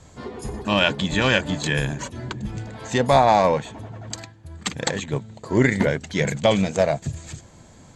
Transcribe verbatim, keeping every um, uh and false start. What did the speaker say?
O, jaki ziołek idzie. Zjebało się. Weź go, kurwa, pierdolne zaraz.